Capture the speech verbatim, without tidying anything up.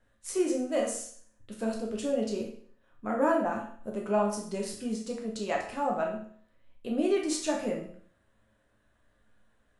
Seizing this, the first opportunity, Miranda, with a glance of displeased dignity at Calvin, immediately struck him.